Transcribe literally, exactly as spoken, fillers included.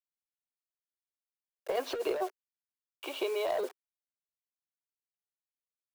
¿En serio? ¡Qué genial!